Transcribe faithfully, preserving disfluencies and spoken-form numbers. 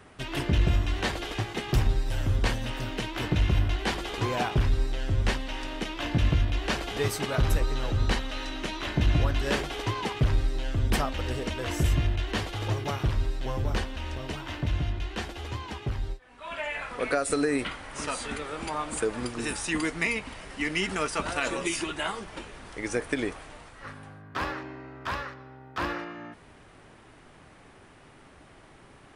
We out. Desi Rap taking over. One day, top of the hit list. Worldwide, worldwide, worldwide. Wakasa Lee. See with me, you need no subtitles. Should we go down? Exactly.